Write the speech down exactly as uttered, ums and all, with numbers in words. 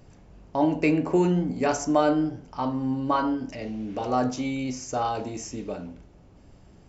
Ong Teng Koon Yusman Aman and Balaji Sadasivan